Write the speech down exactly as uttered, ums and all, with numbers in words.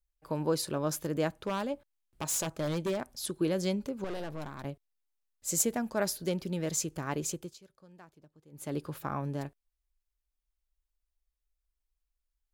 con voi sulla vostra idea attuale, passate a un'idea su cui la gente vuole lavorare. Se siete ancora studenti universitari, siete circondati da potenziali co-founder.